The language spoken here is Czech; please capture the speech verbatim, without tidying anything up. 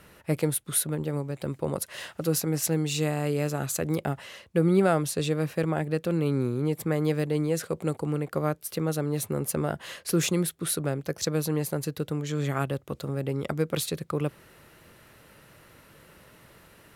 a jakým způsobem těm obětem pomoct. A to si myslím, že je zásadní a domnívám se, že ve firmách, kde to není, nicméně vedení je schopno komunikovat s těma zaměstnancema slušným způsobem, tak třeba zaměstnanci toto můžou žádat po tom vedení, aby prostě takovouhle